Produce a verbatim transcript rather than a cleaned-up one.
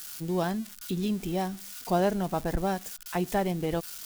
Duan, ilintia, koaderno paper bat, aitaren bero.